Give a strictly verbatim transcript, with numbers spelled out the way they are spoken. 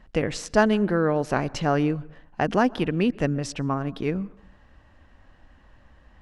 They're stunning girls, I tell you. I'd like you to meet them, Mister Montague."